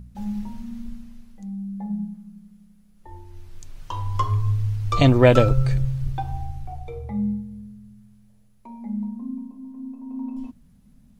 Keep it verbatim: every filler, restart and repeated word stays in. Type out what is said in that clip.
and red oak.